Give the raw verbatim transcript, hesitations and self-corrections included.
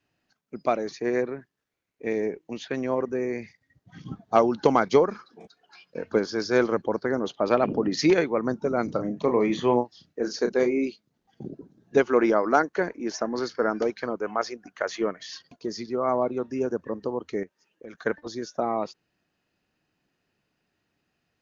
al parecer eh, un señor de adulto mayor, eh, pues ese es el reporte que nos pasa la policía. Igualmente el levantamiento lo hizo el C T I de Floridablanca y estamos esperando ahí que nos den más indicaciones, que sí lleva varios días de pronto porque el cuerpo sí está